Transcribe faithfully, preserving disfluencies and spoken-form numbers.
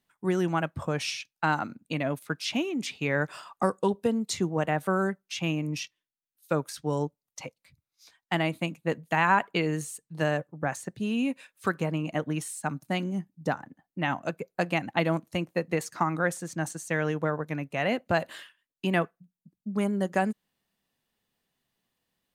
really want to push, um, you know, for change here are open to whatever change folks will take. And I think that that is the recipe for getting at least something done. Now, again, I don't think that this Congress is necessarily where we're going to get it, but, you know, when the gun